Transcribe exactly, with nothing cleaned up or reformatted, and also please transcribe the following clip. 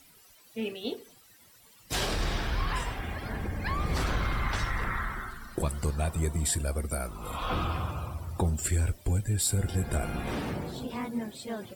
Amy. Cuando nadie dice la verdad, confiar puede ser letal. She had no children.